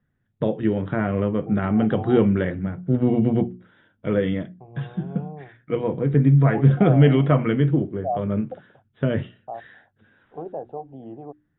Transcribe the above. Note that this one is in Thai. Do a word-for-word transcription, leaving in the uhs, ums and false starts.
โต๊ะอยู่ข้างๆแล้วแบบน้ำมันกระเพื่อมแรงมากปุ๊บปุ๊บปุ๊บปุ๊บอะไรเงี้ย อ๋อ แล้วบอกเฮ้ยเป็นดินไหว อุ้ยแต่ ไม่รู้ทำอะไรไม่ถูกเลยครับตอนนั้นใช่ครับอุ้ยแต่โชคดีที่คุณ